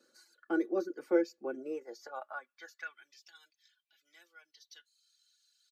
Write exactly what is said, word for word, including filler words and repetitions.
And it wasn't the first one neither, so I just don't understand. I've never understood